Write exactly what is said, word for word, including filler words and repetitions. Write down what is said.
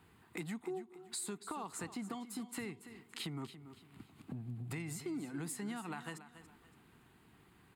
Et du coup, ce corps, cette identité qui me désigne, le Seigneur la reste.